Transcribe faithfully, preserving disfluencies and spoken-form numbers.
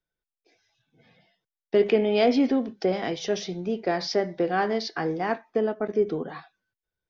Perquè no hi hagi dubte, això s'indica set vegades al llarg de la partitura.